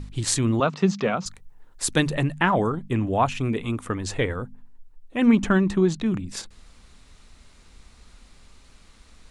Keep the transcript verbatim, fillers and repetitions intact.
He soon left his desk, spent an hour in washing the ink from his hair, and returned to his duties.